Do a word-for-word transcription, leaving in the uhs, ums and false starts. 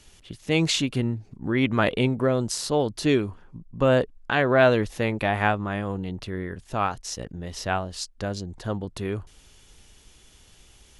She thinks she can read my ingrown soul, too, but I rather think I have my own interior thoughts that Miss Alice doesn't tumble to.